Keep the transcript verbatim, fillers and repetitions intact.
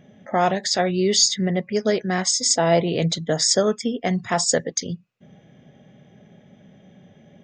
Products are used to manipulate mass society into docility and passivity.